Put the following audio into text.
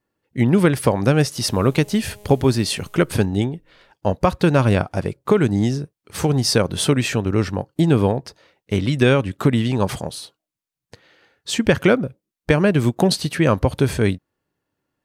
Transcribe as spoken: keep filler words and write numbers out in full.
une nouvelle forme d'investissement locatif proposée sur Club Funding en partenariat avec Colonize, fournisseur de solutions de logement innovantes et leader du co-living en France. Superclub permet de vous constituer un portefeuille